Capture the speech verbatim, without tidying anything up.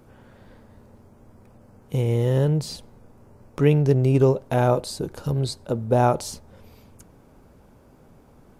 And bring the needle out so it comes about